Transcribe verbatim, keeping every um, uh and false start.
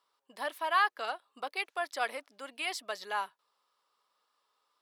धरफरा कऽ बकेट पर चढ़ैत दुर्गेश बजलाह।